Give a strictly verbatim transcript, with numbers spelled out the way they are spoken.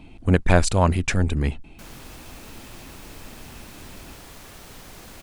When it passed on, he turned to me.